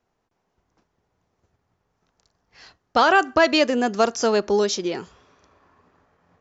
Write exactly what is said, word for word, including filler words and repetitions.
Парад Победы на Дворцовой площади.